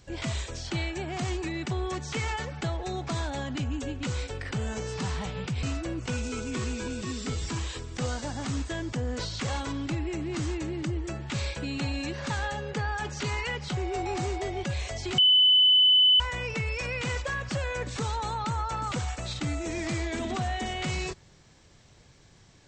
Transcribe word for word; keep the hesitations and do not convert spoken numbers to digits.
千语不见都把你刻在心底，短暂的相遇，遗憾的结局，情爱意的执着，只为